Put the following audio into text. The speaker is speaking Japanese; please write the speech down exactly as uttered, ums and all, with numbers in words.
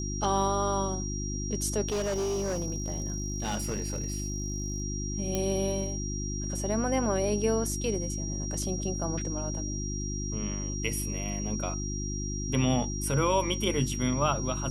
ああ、打ち解けられるようにみたいな。ああ、そうですそうです。へえ、なんかそれもでも営業スキルですよね。なんか親近感を持ってもらうための。うんですね。なんかでもそれを見ている自分はうわ